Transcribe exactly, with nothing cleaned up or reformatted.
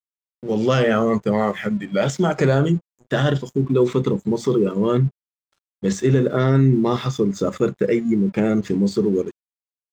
والله يا مان تمام الحمد لله. اسمع كلامي، انت عارف اخوك له فترة في مصر يا مان، بس الى الان ما حصل سافرت اي مكان في مصر ولا.